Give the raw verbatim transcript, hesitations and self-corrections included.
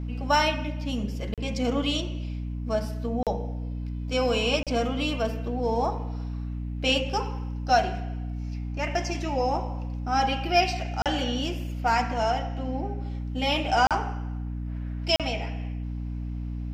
Required things એટલે કે જરૂરી વસ્તુઓ, તેઓએ જરૂરી વસ્તુઓ પેક કરી. ત્યાર પછી જુઓ, request Ali's father two land અ કેમેરા.